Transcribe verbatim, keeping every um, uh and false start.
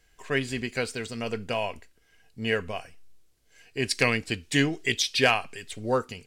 crazy because there's another dog nearby. It's going to do its job. It's working.